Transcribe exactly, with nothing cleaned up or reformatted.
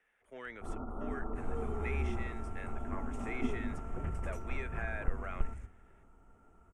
pouring of support and the donations and the conversations that we have had around